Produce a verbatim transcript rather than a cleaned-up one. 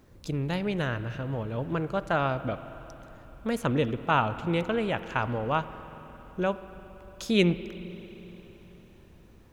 กินได้ไม่นานนะคะหมอแล้วมันก็จะแบบไม่สำเร็จหรือเปล่าทีนี้ก็เลยอยากถามหมอว่าแล้วคีน